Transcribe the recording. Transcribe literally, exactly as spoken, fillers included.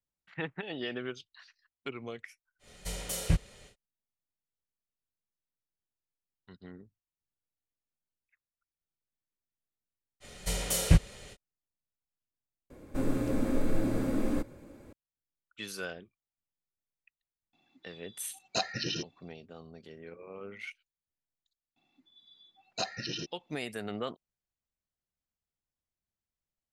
Yeni bir ırmak. Hı hı. Güzel. Evet. Ok meydanına geliyor. Ok meydanından